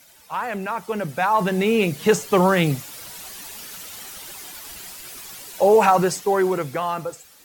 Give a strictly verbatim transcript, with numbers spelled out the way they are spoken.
I am not going to bow the knee and kiss the ring. Oh, how this story would have gone, but